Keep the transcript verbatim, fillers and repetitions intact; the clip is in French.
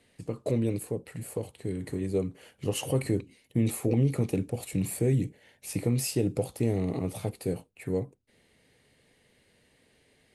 sais pas combien de fois plus forte que, que les hommes. Genre, je crois que une fourmi, quand elle porte une feuille, c'est comme si elle portait un, un tracteur, tu vois.